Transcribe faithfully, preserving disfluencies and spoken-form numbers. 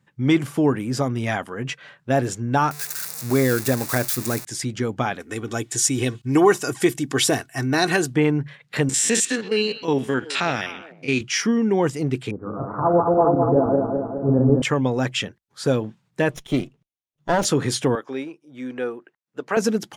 mid-forties on the average. That is not where Democrats would like to see Joe Biden. They would like to see him north of fifty percent. And that has been consistently over time a true north indicator of how well you done in a midterm election. So that's key. Also, historically, you note the president's